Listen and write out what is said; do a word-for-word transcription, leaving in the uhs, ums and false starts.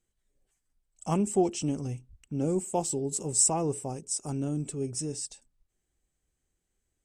Unfortunately, no fossils of xylophytes are known to exist.